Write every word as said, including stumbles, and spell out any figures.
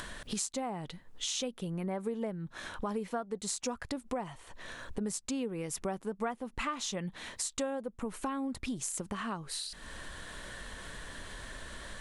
He stared, shaking in every limb, while he felt the destructive breath, the mysterious breath, the breath of passion, stir the profound peace of the house.